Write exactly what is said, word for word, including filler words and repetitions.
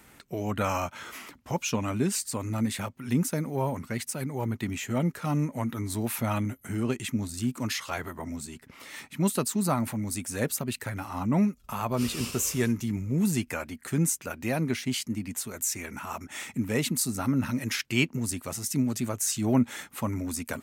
oder Popjournalist, sondern ich habe links ein Ohr und rechts ein Ohr, mit dem ich hören kann, und insofern höre ich Musik und schreibe über Musik. Ich muss dazu sagen, von Musik selbst habe ich keine Ahnung, aber mich interessieren die Musiker, die Künstler, deren Geschichten, die die zu erzählen haben. In welchem Zusammenhang entsteht Musik? Was ist die Motivation von Musikern?